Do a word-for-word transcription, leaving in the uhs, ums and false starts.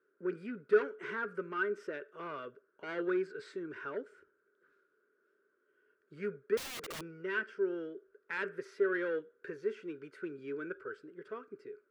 when you don't have the mindset of always assume health, you build a natural adversarial positioning between you and the person that you're talking to.